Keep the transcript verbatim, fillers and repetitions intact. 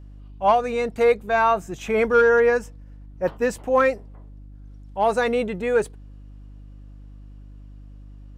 all the intake valves, the chamber areas. At this point, all I need to do is